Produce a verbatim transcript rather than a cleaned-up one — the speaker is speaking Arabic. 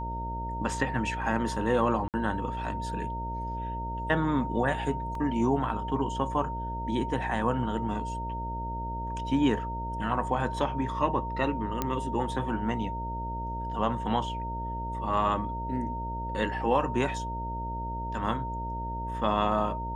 بس إحنا مش في حياة مثالية ولا عمرنا هنبقى في حياة مثالية. كام واحد كل يوم على طرق سفر بيقتل حيوان من غير ما يقصد؟ كتير. يعني أعرف واحد صاحبي خبط كلب من غير ما يقصد وهو مسافر المنيا، تمام، في مصر. مم. فالحوار بيحصل، تمام. ف